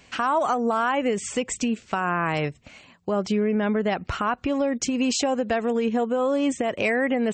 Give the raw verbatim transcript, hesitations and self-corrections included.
How Alive is sixty-five. Well, do you remember that popular T V show, The Beverly Hillbillies, that aired in the